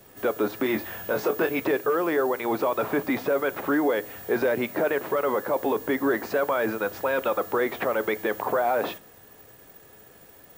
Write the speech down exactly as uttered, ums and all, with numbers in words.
up the speeds. Now, something he did earlier when he was on the fifty-seventh freeway is that he cut in front of a couple of big rig semis and then slammed on the brakes trying to make them crash.